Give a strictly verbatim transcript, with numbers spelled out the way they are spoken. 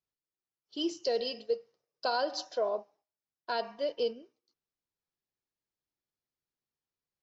He studied with Karl Straube at the in